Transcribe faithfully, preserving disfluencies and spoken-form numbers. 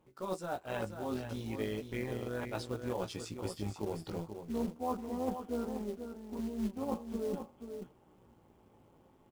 Cosa eh, vuol dire per la sua diocesi questo incontro? Non può essere un indotto.